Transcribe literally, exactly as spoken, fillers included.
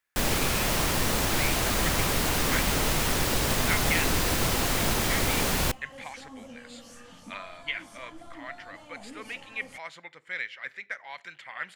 Impossibleness. Uh, yeah, of Contra, but still making it possible to finish. I think that oftentimes